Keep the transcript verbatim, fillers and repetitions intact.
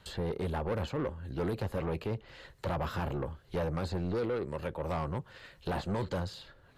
se elabora solo. El duelo hay que hacerlo, hay que trabajarlo. Y además el duelo, hemos recordado, ¿no?, las notas